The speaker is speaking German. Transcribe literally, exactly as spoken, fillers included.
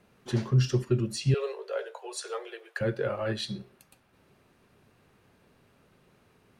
den Kunststoff reduzieren und eine große Langlebigkeit erreichen.